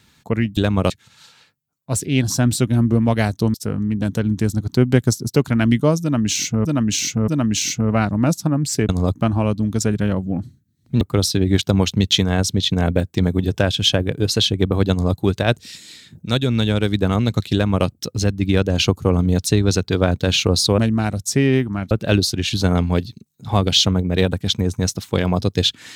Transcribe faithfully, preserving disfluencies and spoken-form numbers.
akkor így lemarad. Az én szemszögemből magától mindent elintéznek a többiek, ez, ez tökre nem igaz, de nem is, de nem is, de nem is várom ezt, hanem szépen alakban haladunk, ez egyre javul. Akkor azt, hogy végül is te most mit csinálsz, mit csinál Betty, meg ugye a társaság összességében hogyan alakult át. Nagyon-nagyon röviden annak, aki lemaradt az eddigi adásokról, ami a cégvezetőváltásról szól. Megy már a cég, már... Először is üzenem, hogy hallgassa meg, mert érdekes nézni ezt a folyamatot, és